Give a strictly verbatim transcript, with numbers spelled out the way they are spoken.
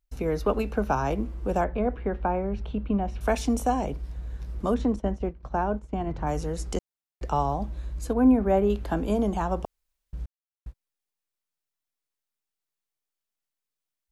atmosphere is what we provide, with our air purifiers keeping us fresh inside. Motion-sensored cloud sanitizers disinfect all, so when you're ready, come in and have a